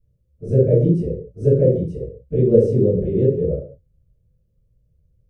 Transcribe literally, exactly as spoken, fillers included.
«Заходите, заходите», — пригласил он приветливо.